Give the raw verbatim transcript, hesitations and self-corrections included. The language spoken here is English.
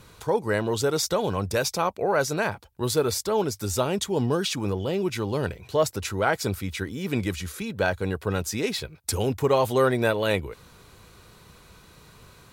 Program Rosetta Stone on desktop or as an app. Rosetta Stone is designed to immerse you in the language you're learning. Plus, the True Accent feature even gives you feedback on your pronunciation. Don't put off learning that language.